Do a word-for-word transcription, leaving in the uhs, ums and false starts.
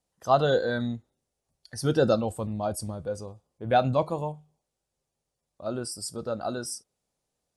gerade, ähm, es wird ja dann auch von Mal zu Mal besser. Wir werden lockerer, alles, das wird dann alles